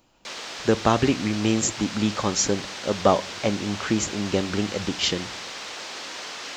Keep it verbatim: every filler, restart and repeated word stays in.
The public remains deeply concerned about an increase in gambling addiction.